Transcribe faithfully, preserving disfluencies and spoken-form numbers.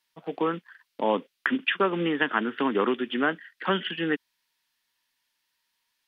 혹은 어, 추가 금리 인상 가능성을 열어두지만 현 수준의